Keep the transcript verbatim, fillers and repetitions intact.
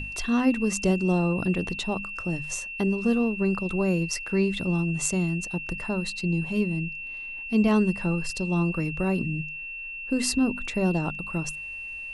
Tide was dead low under the chalk cliffs, and the little wrinkled waves grieved along the sands up the coast to New Haven, and down the coast along Great Brighton, whose smoke trailed out across